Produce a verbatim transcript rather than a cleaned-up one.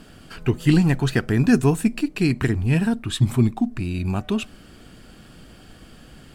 Το χίλια εννιακόσια πέντε δόθηκε και η πρεμιέρα του συμφωνικού ποίηματος